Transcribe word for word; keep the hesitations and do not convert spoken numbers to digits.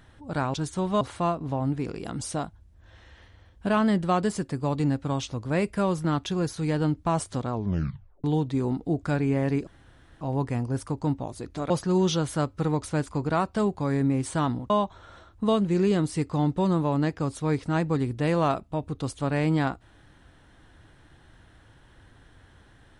Ralpha von Williamsa. Rane dvadesete godine prošlog veka označile su jedan pastoralni ludijum u karijeri ovog engleskog kompozitora. Posle užasa Prvog svetskog rata, u kojem je i sam učestvovao, von Williams je komponovao neka od svojih najboljih dela, poput ostvarenja